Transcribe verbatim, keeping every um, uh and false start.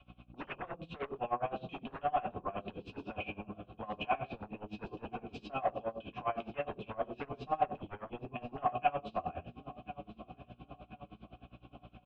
The defense said that Arasti did not have the right in its possession, while Jacksonville insisted that it itself wanted to try and get its drugs inside the warehouse and not outside.